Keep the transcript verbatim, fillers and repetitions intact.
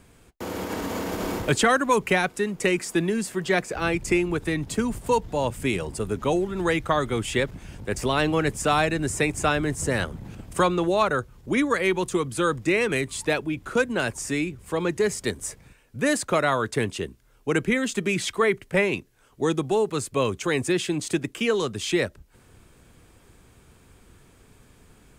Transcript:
A charter boat captain takes the News four Jax I-team within two football fields of the Golden Ray cargo ship that's lying on its side in the Saint Simon Sound. From the water, we were able to observe damage that we could not see from a distance. This caught our attention. What appears to be scraped paint, where the bulbous boat transitions to the keel of the ship.